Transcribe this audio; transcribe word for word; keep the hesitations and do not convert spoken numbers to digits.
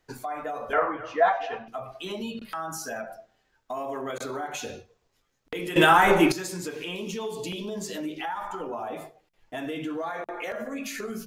to find out their rejection of any concept of a resurrection. They denied the existence of angels, demons, and the afterlife, and they derived every truth